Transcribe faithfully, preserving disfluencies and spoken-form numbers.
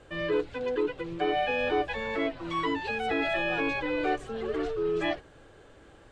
sobie zobaczymy, jest